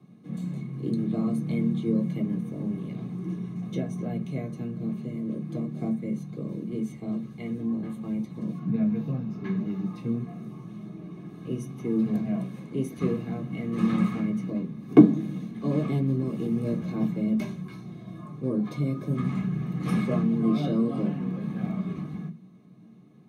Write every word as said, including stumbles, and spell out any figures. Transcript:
in Los Angeles, California. Just like Carlton Cafe, the dog cafe's goal is help animals find home. Is to help is to help animals find home. All animals in the cafe were taken from the shelter.